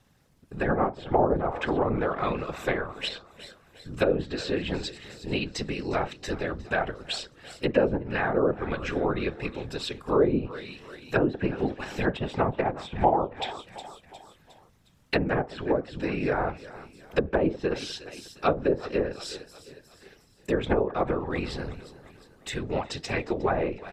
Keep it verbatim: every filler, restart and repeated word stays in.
They're not smart enough to run their own affairs. Those decisions need to be left to their betters. It doesn't matter if a majority of people disagree. Those people, they're just not that smart. And that's what the, uh, the basis of this is. There's no other reason to want to take away